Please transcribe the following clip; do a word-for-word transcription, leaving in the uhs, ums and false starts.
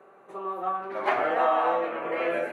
समाधान